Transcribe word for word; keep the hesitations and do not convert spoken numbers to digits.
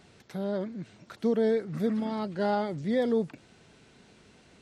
który wymaga wielu